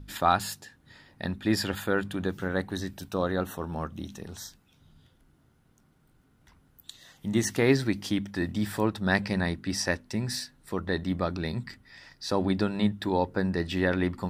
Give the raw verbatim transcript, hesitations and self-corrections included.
fast, and please refer to the prerequisite tutorial for more details. In this case, we keep the default M A C and I P settings for the debug link, so we don't need to open the grlib